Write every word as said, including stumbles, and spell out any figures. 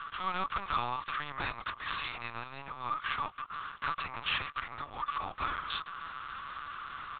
three men could be seen in an inner workshop, cutting and shaping the wood for bars.